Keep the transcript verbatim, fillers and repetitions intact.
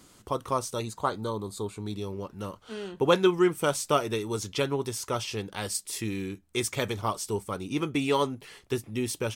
podcaster. He's quite known on social media and whatnot. Mm. But when the room first started, it was a general discussion as to, is Kevin Hart still funny? Even beyond the new special